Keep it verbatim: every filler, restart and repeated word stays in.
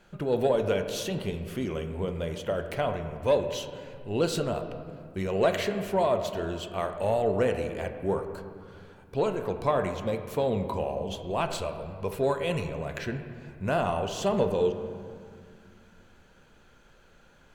To avoid that sinking feeling when they start counting votes, listen up. The election fraudsters are already at work. Political parties make phone calls, lots of them, before any election. Now, some of those